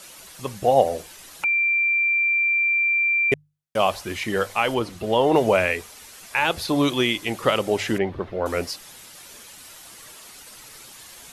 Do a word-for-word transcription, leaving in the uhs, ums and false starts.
The ball. Playoffs this year, I was blown away. Absolutely incredible shooting performance.